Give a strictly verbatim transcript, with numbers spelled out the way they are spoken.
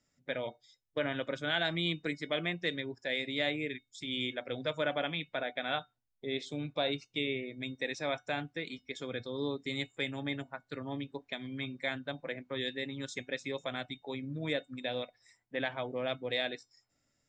Pero bueno, en lo personal a mí principalmente me gustaría ir, si la pregunta fuera para mí, para Canadá. Es un país que me interesa bastante y que sobre todo tiene fenómenos astronómicos que a mí me encantan. Por ejemplo, yo desde niño siempre he sido fanático y muy admirador de las auroras boreales.